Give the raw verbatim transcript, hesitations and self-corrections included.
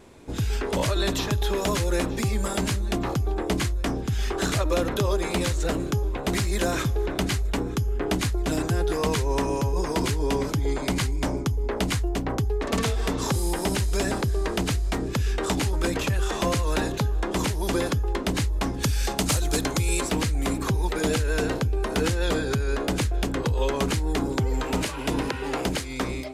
حال چطوره بی من؟ خبرداری ازم بیره نه نداری. خوبه خوبه که حالت خوبه، قلبت میزون میکوبه آرومی.